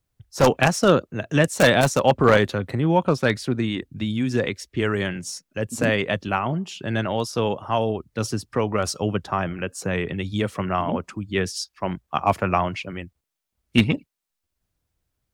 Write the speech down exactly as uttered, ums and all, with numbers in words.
So as a le- let's say as an operator, can you walk us like through the the user experience, let's Mhm. say at launch, and then also how does this progress over time, let's say in a year from now Mhm. or two years from after launch? I mean. Mhm.